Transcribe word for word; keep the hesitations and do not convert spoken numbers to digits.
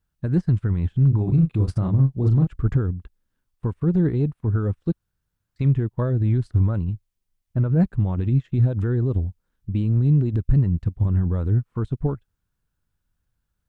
At this information, Go-Inkyo-sama was much perturbed, for further aid for her affliction seemed to require the use of money, and of that commodity she had very little, being mainly dependent upon her brother for support.